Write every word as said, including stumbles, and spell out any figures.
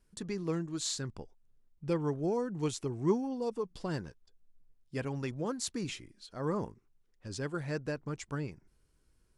to be learned was simple. The reward was the rule of a planet. Yet only one species, our own, has ever had that much brain.